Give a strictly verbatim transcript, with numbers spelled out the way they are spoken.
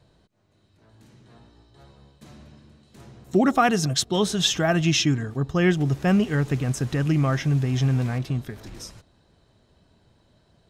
Fortified is an explosive strategy shooter where players will defend the Earth against a deadly Martian invasion in the nineteen fifties.